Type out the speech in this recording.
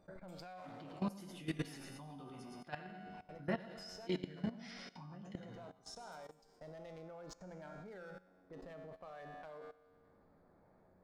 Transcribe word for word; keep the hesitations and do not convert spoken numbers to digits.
est constitué de ces bandes horizontales, vertes et blanches en alternance.